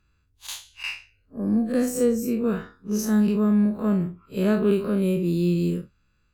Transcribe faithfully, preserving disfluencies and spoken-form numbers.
Omugaseezibwa gusangibwa mu mukono era guliko n'ebiyiriro.